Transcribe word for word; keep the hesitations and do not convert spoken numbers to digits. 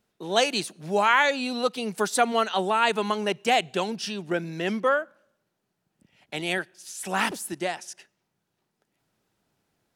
Ladies, why are you looking for someone alive among the dead? Don't you remember? And Eric slaps the desk.